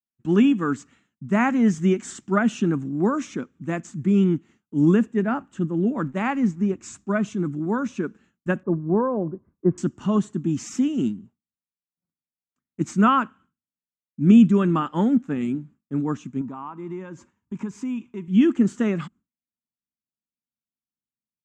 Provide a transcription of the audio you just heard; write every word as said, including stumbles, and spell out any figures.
Believers, that is the expression of worship that's being lifted up to the Lord. That is the expression of worship that the world is supposed to be seeing. It's not me doing my own thing and worshiping God. It is because, see, if you can stay at home